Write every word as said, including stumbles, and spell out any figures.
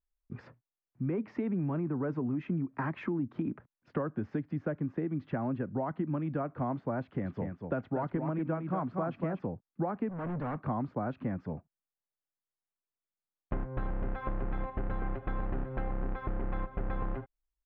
Make saving money the resolution you actually keep. Start the sixty second savings challenge at rocketmoney.com slash cancel. That's rocketmoney.com slash cancel. rocketmoney.com slash cancel.